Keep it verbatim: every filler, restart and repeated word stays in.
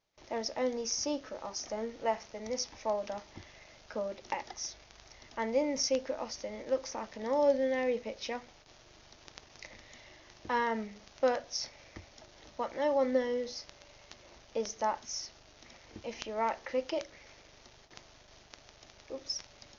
There is only Secret Austin left in this folder called X. And in Secret Austin it looks like an ordinary picture. Um, but what no one knows is that if you right click it, oops,